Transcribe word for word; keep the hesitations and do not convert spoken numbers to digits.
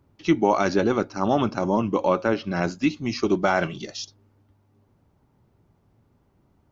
که با عجله و تمام توان به آتش نزدیک میشد و برمیگشت.